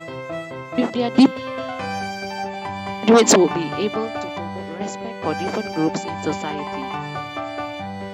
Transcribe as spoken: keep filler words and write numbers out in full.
Graduates will be able to promote respect for different groups in society.